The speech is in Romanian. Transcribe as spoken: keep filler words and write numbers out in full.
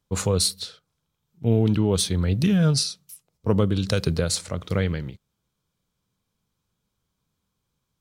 a fost unde osul e mai dens, probabilitatea de a se fractura e mai mică.